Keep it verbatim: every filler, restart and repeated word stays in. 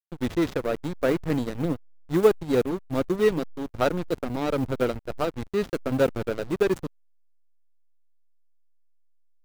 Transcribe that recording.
ವಿಶೇಷವಾಗಿ ಪೈಠಣಿಯನ್ನು ಯುವತಿಯರು ಮದುವೆ ಮತ್ತು ಧಾರ್ಮಿಕ ಸಮಾರಂಭಗಳಂತಹ ವಿಶೇಷ ಸಂದರ್ಭಗಳಲ್ಲಿ ಧರಿಸುತ್ತಾರೆ.